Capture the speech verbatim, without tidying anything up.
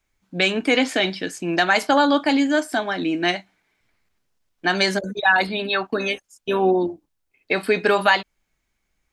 Bem interessante, assim, ainda mais pela localização ali, né? Na mesma viagem eu conheci o. Eu fui pro Vale